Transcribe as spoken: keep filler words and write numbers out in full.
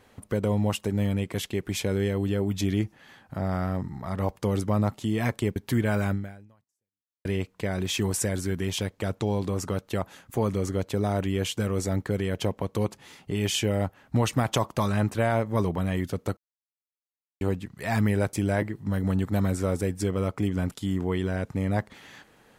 Például most egy nagyon ékes képviselője, ugye Ujiri a Raptorsban, aki elképesztő türelemmel, nagy rékkel és jó szerződésekkel toldozgatja, foldozgatja Lowry és DeRozan köré a csapatot, és most már csak talentre valóban eljutottak, hogy elméletileg, meg mondjuk nem ezzel az egyzővel a Cleveland kihívói lehetnének,